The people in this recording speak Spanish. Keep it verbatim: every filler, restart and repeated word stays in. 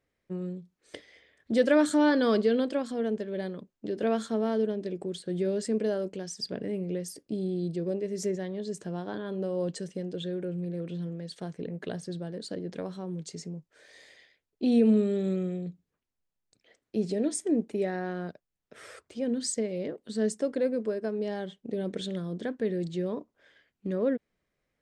Mm, yo trabajaba, no, yo no trabajaba durante el verano, yo trabajaba durante el curso. Yo siempre he dado clases, ¿vale? De inglés y yo con dieciséis años estaba ganando ochocientos euros, mil euros al mes fácil en clases, ¿vale? O sea, yo trabajaba muchísimo. Y, mm, y yo no sentía, uf, tío, no sé, ¿eh? O sea, esto creo que puede cambiar de una persona a otra, pero yo no volví.